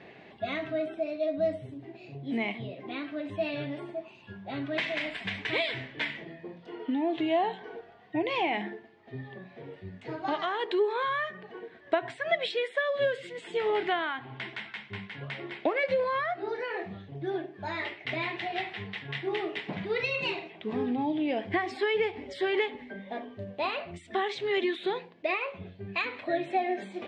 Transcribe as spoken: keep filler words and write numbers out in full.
Ben polis arabası istiyorum. Ne? Ben polis arabası. Ben polis arabası. Ne oldu ya? O ne? Tamam. Aa Duhan. Baksana bir şey sallıyor sinsi oradan. O ne Duhan? Dur dur bak ben telefon. Dur dur dedim. Duhan ne oluyor? Ha söyle söyle. Bak ben. Sipariş mi veriyorsun? Ben hem polis arabası